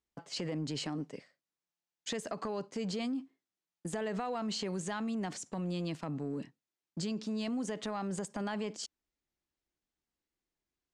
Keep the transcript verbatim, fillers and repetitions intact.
lat siedemdziesiątych. Przez około tydzień zalewałam się łzami na wspomnienie fabuły. Dzięki niemu zaczęłam zastanawiać się